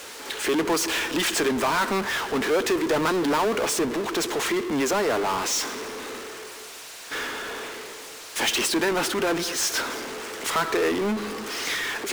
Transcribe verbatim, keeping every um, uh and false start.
Philippus lief zu dem Wagen und hörte, wie der Mann laut aus dem Buch des Propheten Jesaja las. »Verstehst du denn, was du da liest?« fragte er ihn.